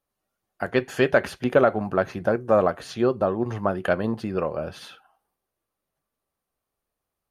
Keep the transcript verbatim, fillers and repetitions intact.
Aquest fet explica la complexitat de l'acció d'alguns medicaments i drogues.